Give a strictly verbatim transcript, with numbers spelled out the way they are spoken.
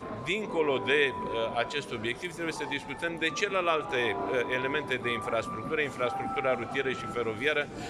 Dincolo de acest obiectiv, trebuie să discutăm de celelalte elemente de infrastructură, infrastructura rutieră și feroviară,